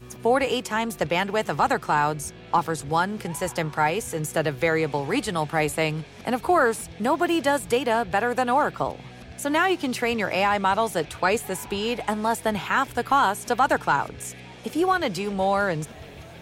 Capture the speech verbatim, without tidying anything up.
four to eight times the bandwidth of other clouds, offers one consistent price instead of variable regional pricing, and of course, nobody does data better than Oracle. So now you can train your A I models at twice the speed and less than half the cost of other clouds. If you want to do more and